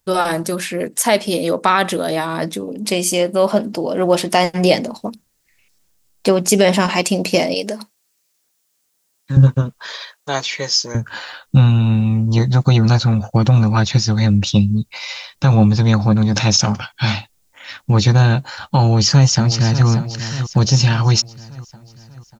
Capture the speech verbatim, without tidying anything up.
段就是菜品有八折呀，就这些都很多。如果是单点的话，就基本上还挺便宜的。那确实，嗯，有如果有那种活动的话，确实会很便宜。但我们这边活动就太少了，唉。我觉得，哦，我突然想起来就，我之前还会